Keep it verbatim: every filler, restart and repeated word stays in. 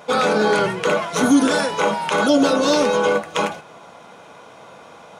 Euh, je voudrais, normalement,